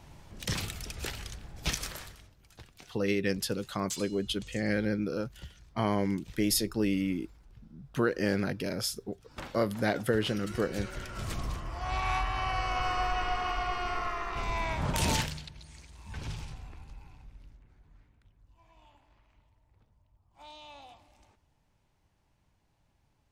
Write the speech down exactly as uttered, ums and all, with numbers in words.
played into the conflict with Japan and the um, basically Britain, I guess, of that version of Britain.